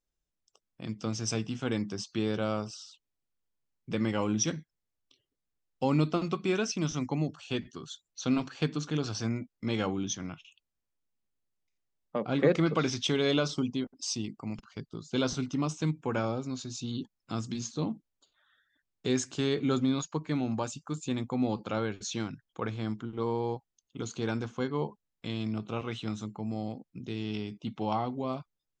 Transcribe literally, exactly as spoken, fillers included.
Entonces hay diferentes piedras de mega evolución. O no tanto piedras, sino son como objetos. Son objetos que los hacen mega evolucionar. Algo que me parece Objetos. chévere de las últimas, sí, como objetos, de las últimas temporadas, no sé si has visto, es que los mismos Pokémon básicos tienen como otra versión. Por ejemplo, los que eran de fuego en otra región son como de tipo agua,